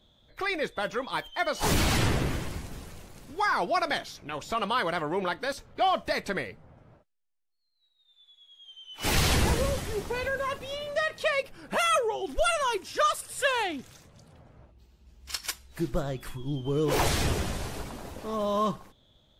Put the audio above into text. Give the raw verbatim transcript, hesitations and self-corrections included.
Cleanest bedroom I've ever seen. Wow, what a mess. No son of mine would have a room like this. You're dead to me. Harold, you better not be eating that cake. Harold, what did I just say? Goodbye, cruel world. Oh,